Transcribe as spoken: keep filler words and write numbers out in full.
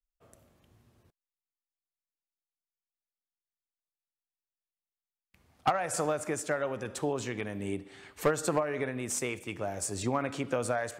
All right, so let's get started with the tools you're gonna need. First of all, you're gonna need safety glasses. You wanna keep those eyes